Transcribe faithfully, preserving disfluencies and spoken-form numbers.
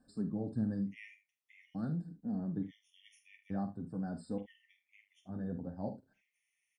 goaltending on. Uh, they, they opted for Matt So unable to help.